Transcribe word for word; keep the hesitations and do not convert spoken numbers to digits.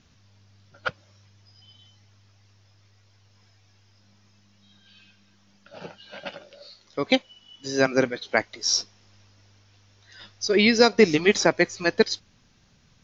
Okay, this is another best practice. So use of the limits apex methods